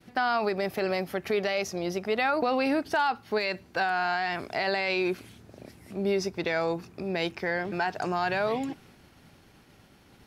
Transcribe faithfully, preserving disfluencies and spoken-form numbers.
Now we've been filming for three days a music video. Well, we hooked up with uh, L A music video maker Matt Amado.